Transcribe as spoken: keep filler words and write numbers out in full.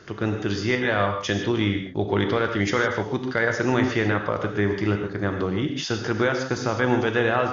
Pentru că întârzierea centurii ocolitoare a Timișoarei a făcut ca ea să nu mai fie neapărat atât de utilă pe cât ne-am dorit și să trebuiască să avem în vedere alte